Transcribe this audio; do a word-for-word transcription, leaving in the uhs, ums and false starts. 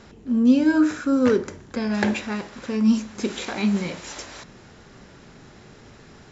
New food that I'm try planning to try next